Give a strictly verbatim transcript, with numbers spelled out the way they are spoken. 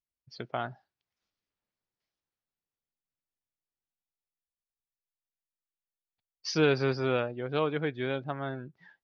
吃饭。是是是，有时候就会觉得他们